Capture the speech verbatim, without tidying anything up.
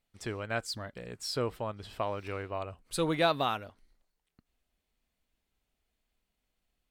too, and that's right. It's so fun to follow Joey Votto. So we got Votto.